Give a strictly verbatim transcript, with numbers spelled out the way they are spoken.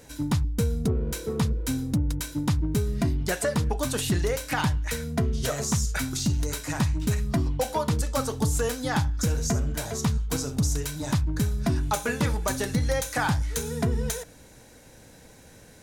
Yate bokoto shileka. Yes, ushileka. Oko tikozo kusenya. Tell the sunrise, was a kusenya. I believe bajalileka.